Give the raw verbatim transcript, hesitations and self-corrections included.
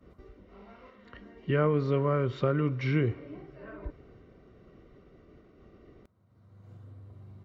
Я вызываю салют джи.